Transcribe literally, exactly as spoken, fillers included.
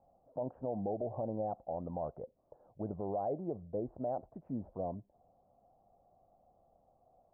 functional mobile hunting app on the market. With a variety of base maps to choose from,